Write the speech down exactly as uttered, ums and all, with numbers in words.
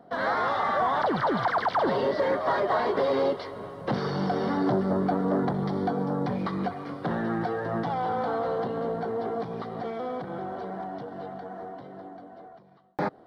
Laser bye bye bit.